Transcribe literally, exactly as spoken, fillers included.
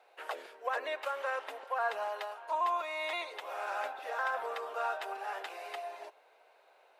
Wanipanga kupalala ui wapya mulunga kulange